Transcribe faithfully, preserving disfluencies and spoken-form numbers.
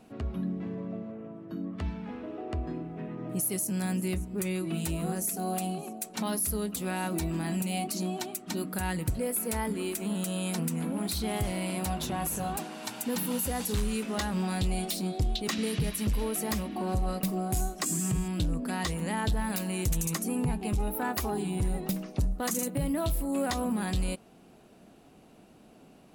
He says Sunday pray we hustle, hustle dry we managing. Look all the place I live in, we won't share, won't try so. No food set to eat, boy I'm managing. The play getting closer, no cover close. Mmm, look all the life I'm living. You think I can provide for you, but baby no food I will manage.